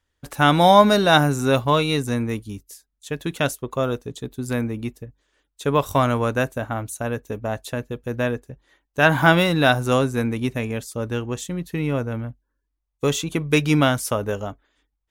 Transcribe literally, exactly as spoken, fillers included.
تمام لحظه های زندگیت، چه تو کسب و کارته، چه تو زندگیته، چه با خانوادت، همسرت، بچت، پدرت، در همه لحظه ها زندگیت اگر صادق باشی میتونی یه آدمه باشی که بگی من صادقم.